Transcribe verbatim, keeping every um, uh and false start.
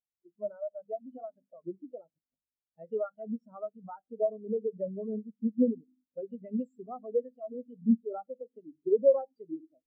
उसको बनाना था, हथियार भी चला सकता हूँ, बिल्कुल चला सकता हूँ। ऐसे वाक़या भी सहाबा की बात के दौर में मिले जब जंगों में उनकी छूट नहीं मिली, बल्कि जंगी सुबह फजर से चालू हुई थी, बीस रातों तक चली, दो दो रात चली एक साथ।